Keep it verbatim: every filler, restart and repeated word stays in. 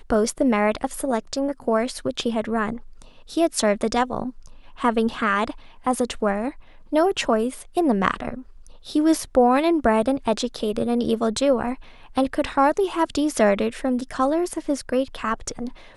boast the merit of selecting the course which he had run. He had served the devil, having had, as it were, no choice in the matter. He was born and bred and educated an evildoer, and could hardly have deserted from the colors of his great captain,